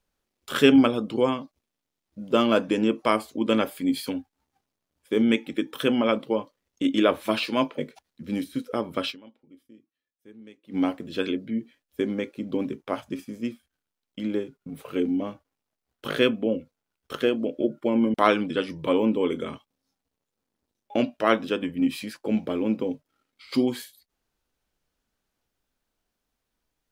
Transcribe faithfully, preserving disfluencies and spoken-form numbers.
très maladroit dans la dernière passe ou dans la finition. C'est un mec qui était très maladroit et il a vachement progressé. Vinicius a vachement progressé. C'est un mec qui marque déjà les buts. C'est un mec qui donne des passes décisives. Il est vraiment très bon. Très bon. Au point même, on parle déjà du ballon d'or, les gars. On parle déjà de Vinicius comme ballon d'or. Chose